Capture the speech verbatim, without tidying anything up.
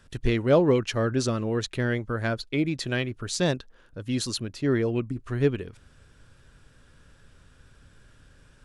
To pay railroad charges on ores carrying perhaps eighty to ninety percent of useless material would be prohibitive.